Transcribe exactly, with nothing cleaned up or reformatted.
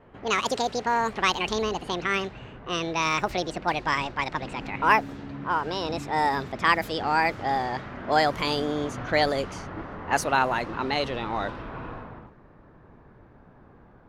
you know, educate people, provide entertainment at the same time, and uh, hopefully be supported by, by the public sector. Art? Oh man, it's uh, photography, art, uh, oil paintings, acrylics. That's what I like. I majored in art.